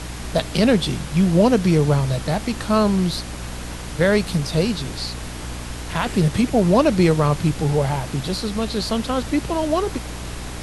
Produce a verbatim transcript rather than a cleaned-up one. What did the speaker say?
that energy. You want to be around that. That becomes very contagious. Happiness. People want to be around people who are happy just as much as sometimes people don't want to be.